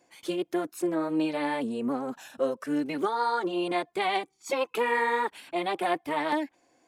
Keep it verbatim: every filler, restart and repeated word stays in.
一つの未来も臆病になって誓えなかった。